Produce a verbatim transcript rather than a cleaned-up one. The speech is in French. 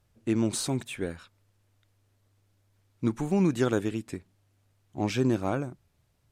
est mon sanctuaire. Nous pouvons nous dire la vérité. En général,